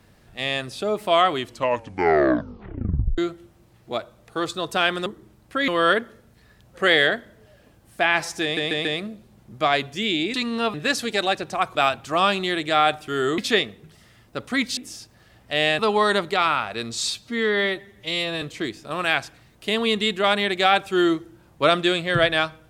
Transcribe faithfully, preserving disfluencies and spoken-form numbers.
And so far we've talked about what? Personal time in the pre-word, prayer, fasting, by deed. This week I'd like to talk about drawing near to God through preaching. The preaching and the Word of God in spirit and in truth. I want to ask, can we indeed draw near to God through what I'm doing here right now?